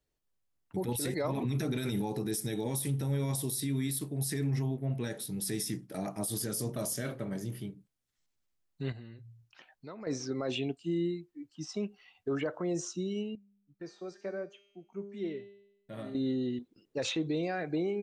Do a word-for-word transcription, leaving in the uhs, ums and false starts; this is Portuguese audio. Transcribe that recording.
Pô, Então que circula legal. muita grana em volta desse negócio, então eu associo isso com ser um jogo complexo. Não sei se a associação está certa, mas enfim. Uhum. Não, mas imagino que, que sim. Eu já conheci pessoas que era tipo croupier Aham. e, e achei bem, bem